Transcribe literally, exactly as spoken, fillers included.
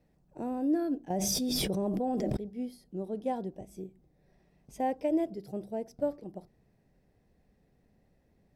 Un homme assis sur un banc d'abribus me regarde passer. Sa canette de trente-trois Export l'emporte.